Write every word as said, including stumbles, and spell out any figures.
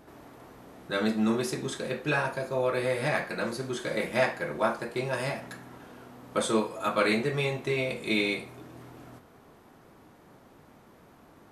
Não você busca é placa que agora é hack, não você busca é hacker, o que quem é hack. Passou aparentemente é